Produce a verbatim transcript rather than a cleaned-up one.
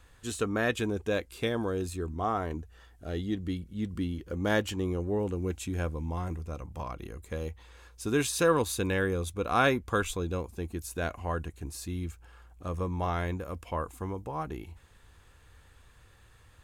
Just imagine that that camera is your mind. Uh, you'd be you'd be imagining a world in which you have a mind without a body, okay? So there's several scenarios, but I personally don't think it's that hard to conceive of a mind apart from a body.